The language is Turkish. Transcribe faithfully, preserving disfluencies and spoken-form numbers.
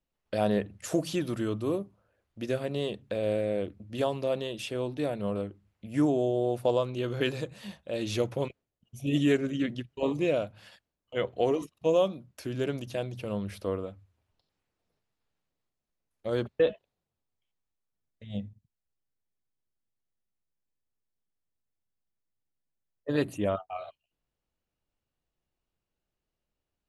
Yani çok iyi duruyordu. Bir de hani e, bir anda hani şey oldu yani orada yo falan diye böyle e, Japon müziği girdi gibi, gibi oldu ya. E, orası falan tüylerim diken diken olmuştu orada. Öyle bir de evet ya.